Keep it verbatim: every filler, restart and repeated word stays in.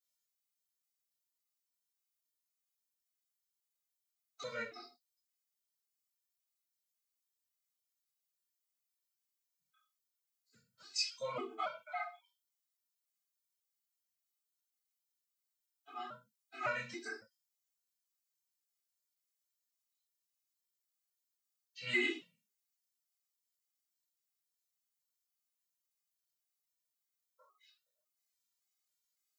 Correcto. Sí.